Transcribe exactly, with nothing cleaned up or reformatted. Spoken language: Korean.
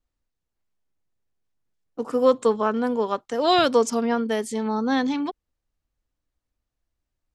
어, 그것도 맞는 것 같아. 우울도 저면되지만은 행복